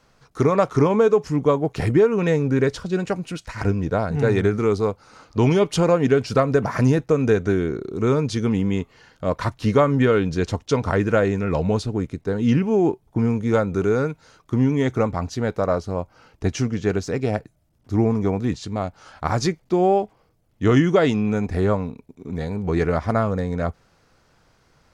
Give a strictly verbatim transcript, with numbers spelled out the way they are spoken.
그러나 그럼에도 불구하고 개별 은행들의 처지는 조금씩 다릅니다. 그러니까 음. 예를 들어서 농협처럼 이런 주담대 많이 했던 데들은 지금 이미 각 기관별 이제 적정 가이드라인을 넘어서고 있기 때문에 일부 금융기관들은 금융위의 그런 방침에 따라서 대출 규제를 세게 들어오는 경우도 있지만 아직도 여유가 있는 대형 은행, 뭐 예를 들어 하나은행이나